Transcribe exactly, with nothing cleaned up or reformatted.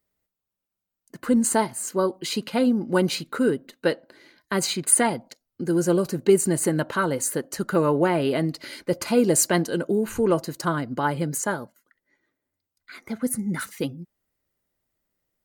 The princess, well, she came when she could, but as she'd said, there was a lot of business in the palace that took her away, and the tailor spent an awful lot of time by himself. And there was nothing.